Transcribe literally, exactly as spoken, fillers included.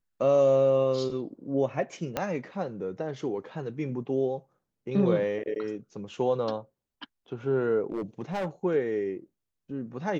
呃，我还挺爱看的，但是我看的并不多，因嗯为怎么说呢，就是我不太会，就是不太